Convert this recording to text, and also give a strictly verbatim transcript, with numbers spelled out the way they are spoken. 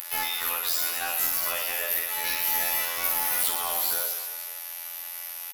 Wie größten Herzensprojekte zu Hause.